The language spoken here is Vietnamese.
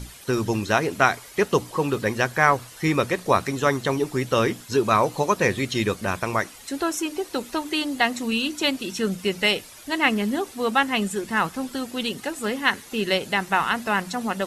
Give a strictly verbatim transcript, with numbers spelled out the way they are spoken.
từ vùng giá hiện tại tiếp tục không được đánh giá cao khi mà kết quả kinh doanh trong những quý tới dự báo khó có thể duy trì được đà tăng mạnh. Chúng tôi xin tiếp tục thông tin đáng chú ý trên thị trường tiền tệ. Ngân hàng Nhà nước vừa ban hành dự thảo thông tư quy định các giới hạn tỷ lệ đảm bảo an toàn trong hoạt động